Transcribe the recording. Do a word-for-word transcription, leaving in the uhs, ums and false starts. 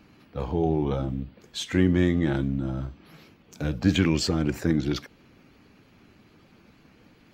The whole um, streaming and uh, uh, digital side of things is